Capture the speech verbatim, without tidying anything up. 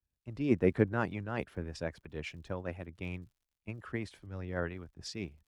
Indeed, they could not unite for this expedition till they had gained increased familiarity with the sea.